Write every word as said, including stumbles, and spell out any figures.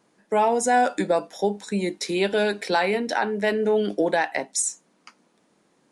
Browser über proprietäre Client-Anwendungen oder Apps.